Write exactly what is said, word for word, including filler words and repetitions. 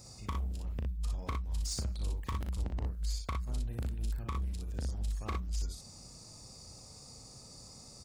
funding the new company with his own funds.